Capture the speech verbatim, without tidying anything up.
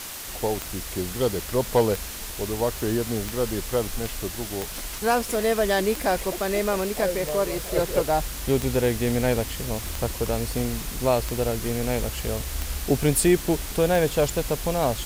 austrijske zgrade propale, od ovakve jedne zgrade praviti nešto drugo. Zdravstvo ne valja nikako, pa nemamo nikakve koristi od toga. Ljudi udaraju gdje mi je najlakše, no. Tako da mislim, vlast udara gdje mi je najlakše. U principu, to je najveća šteta po nas.